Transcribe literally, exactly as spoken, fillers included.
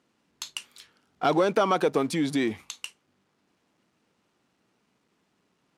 I go enter market on Tuesday.